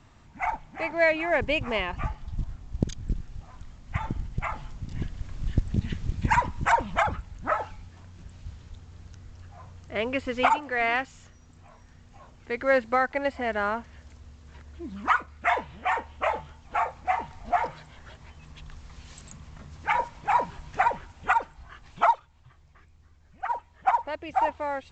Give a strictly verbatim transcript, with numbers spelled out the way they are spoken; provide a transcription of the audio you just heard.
Big Rare, you're a big mouth. Angus is eating grass. Big Rare's barking his head off. Puppy so far